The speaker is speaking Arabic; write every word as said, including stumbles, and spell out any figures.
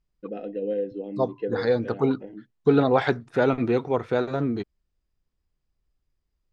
بقى جواز واعمل بالظبط، دي كده حقيقة. انت وبتاع، كل فاهم. كل ما الواحد فعلا بيكبر فعلا